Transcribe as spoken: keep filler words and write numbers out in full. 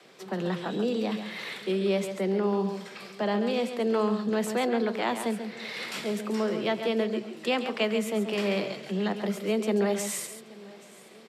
Para la familia. Y este no, para mí este no, no es bueno lo que hacen. Es como ya tiene tiempo que dicen que la presidencia no es